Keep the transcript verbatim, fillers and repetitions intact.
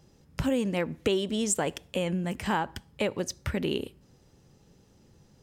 putting their babies like in the cup. It was pretty